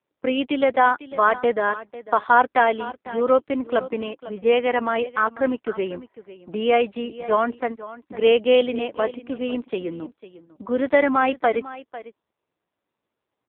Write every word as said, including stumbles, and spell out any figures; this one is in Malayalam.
പ്രീതിലത വാറ്റദാർ പഹാർട്ടാലി യൂറോപ്യൻ ക്ലബിനെ വിജയകരമായി ആക്രമിക്കുകയും ഡി ഐ ജി ജോൺസൺ ഗ്രേഗേലിനെ വധിക്കുകയും ചെയ്യുന്നു. ഗുരുതരമായി പരി